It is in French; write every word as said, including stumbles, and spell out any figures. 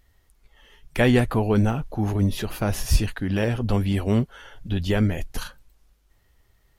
Gaia Corona couvre une surface circulaire d'environ de diamètre.